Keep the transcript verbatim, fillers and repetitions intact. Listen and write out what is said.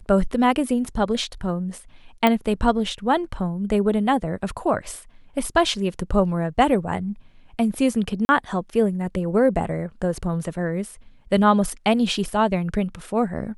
Both the magazines published poems, and if they published one poem, they would another, of course, especially if the poem were a better one, and Susan could not help feeling that they were better, those poems of hers, than almost any she saw there in print before her.